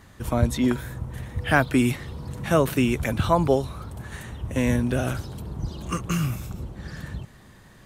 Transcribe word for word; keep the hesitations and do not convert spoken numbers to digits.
defines you happy, healthy, and humble. And uh,